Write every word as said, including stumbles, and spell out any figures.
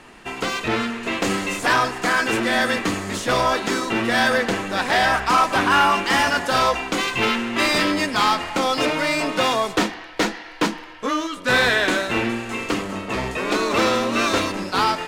Sounds kind of scary, be sure you carry the hair of the hound and a toe. Then you knock on the green door. Who's there? Ooh, knock